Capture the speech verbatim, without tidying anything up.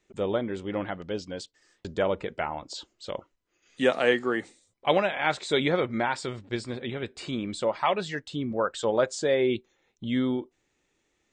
the lenders, we don't have a business. It's a delicate balance. So, yeah, I agree. I want to ask, so you have a massive business, you have a team. So how does your team work? So let's say you